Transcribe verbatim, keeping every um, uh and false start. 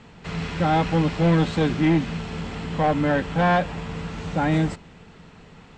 Guy up on the corner said he called Mary Pat. Diane